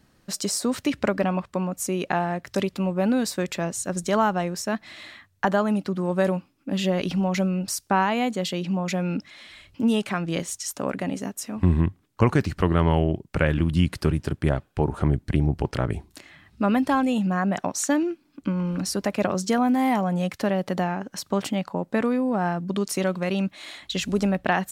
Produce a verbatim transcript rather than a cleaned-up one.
Proste sú v tých programoch pomoci a ktorí tomu venujú svoj čas a vzdelávajú sa a dali mi tú dôveru, že ich môžem spájať a že ich môžem niekam viesť s tou organizáciou. Mm-hmm. Koľko je tých programov pre ľudí, ktorí trpia poruchami príjmu potravy? Momentálne ich máme osem. Mm, sú také rozdelené, ale niektoré teda spoločne kooperujú a budúci rok verím, že budeme prác-